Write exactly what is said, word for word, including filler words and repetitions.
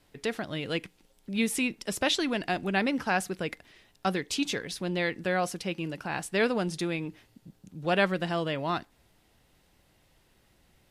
it differently. Like you see, especially when uh, when I'm in class with like other teachers, when they're they're also taking the class, they're the ones doing whatever the hell they want.